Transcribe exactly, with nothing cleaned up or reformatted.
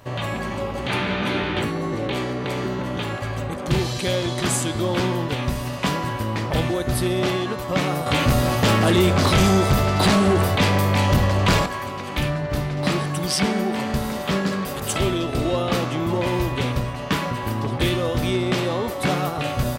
Et pour quelques secondes, emboîter le pas. Allez, cours, cours, cours toujours, être le roi du monde, pour des lauriers en tas.